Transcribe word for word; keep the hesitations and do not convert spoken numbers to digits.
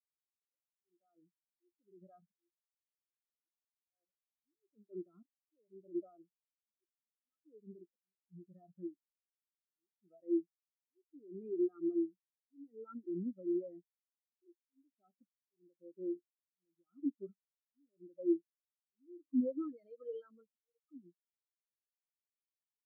என்றால் தூக்கி விடுகிறார்கள். இன்னும் கொஞ்சம் ஜாக்கிரதையாக இருந்திருந்தால் இருந்திருக்கலாம் என்கிறார்கள். வரை வீட்டு எண்ணெய் இல்லாமல் எல்லாம் எண்ணி வழிய காத்துக்கொண்டிருந்த போது யாரும் பொருள் இருந்ததை எல்லோருக்குமே நினைவில் இல்லாமல் இருக்கும்.